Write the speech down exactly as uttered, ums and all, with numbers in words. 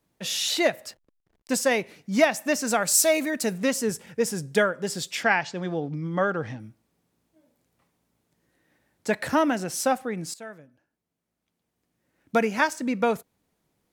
a shift to say, yes, this is our Savior, to this is, this is dirt, this is trash, then we will murder him. To come as a suffering servant. But he has to be both